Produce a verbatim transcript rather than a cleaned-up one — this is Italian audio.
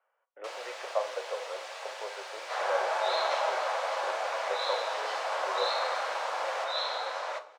Ludwig van Beethoven compose dodici variazioni su Beethoven numero